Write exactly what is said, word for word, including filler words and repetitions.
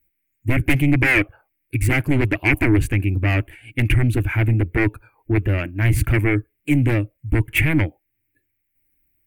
they're thinking about exactly what the author was thinking about in terms of having the book with a nice cover in the book channel.